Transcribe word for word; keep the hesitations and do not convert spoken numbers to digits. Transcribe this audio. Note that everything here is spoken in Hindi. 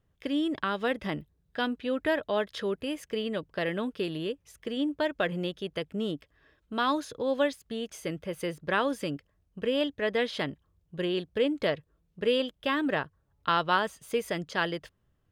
स्क्रीन आवर्धन कंप्यूटर और छोटे स्क्रीन उपकरणों के लिए स्क्रीन पर पढ़ने की तकनीक, mouse over speech synthesis browsing, Braille प्रदर्शन, ब्रेल प्रिंटर, ब्रेल कैमरा, आवाज़ से संचालित